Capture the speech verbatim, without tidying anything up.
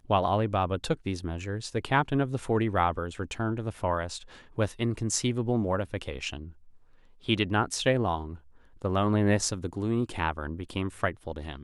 While Ali Baba took these measures, the captain of the forty robbers returned to the forest with inconceivable mortification. He did not stay long. The loneliness of the gloomy cavern became frightful to him.